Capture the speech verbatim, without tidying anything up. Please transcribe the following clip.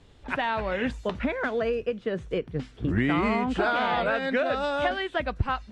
hours. Well, apparently, it just it just keeps Reach on. Oh, that's good. Kelly's like a pop